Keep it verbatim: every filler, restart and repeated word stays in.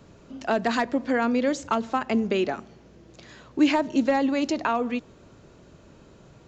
uh, the hyperparameters alpha and beta. We have evaluated our